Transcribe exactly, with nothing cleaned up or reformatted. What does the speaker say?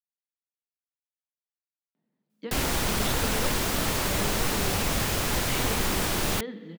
Jag